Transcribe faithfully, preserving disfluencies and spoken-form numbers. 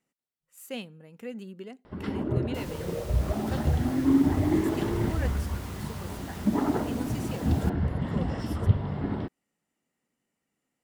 Sembra incredibile che nel duemilaventi si stia ancora discutendo su questo tema e non si sia raggiunto ancora un sistema.